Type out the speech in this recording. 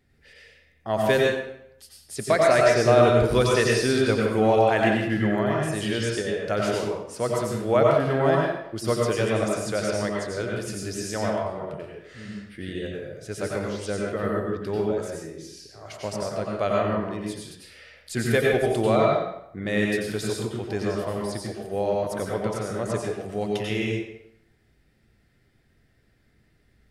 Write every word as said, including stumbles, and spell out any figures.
En fait, c'est pas que ça accélère le processus de vouloir aller plus loin, c'est juste que tu as le choix. Soit que tu vois plus loin, ou soit que tu restes dans la situation actuelle, puis c'est une décision à prendre après. Puis, euh, c'est ça, comme je disais un peu, un peu plus tôt, ben, c'est, c'est, je pense qu'en tant que parent, tu, tu le fais pour toi, mais tu le fais surtout pour tes enfants aussi, pour pouvoir, en tout cas moi personnellement, c'est pour pouvoir créer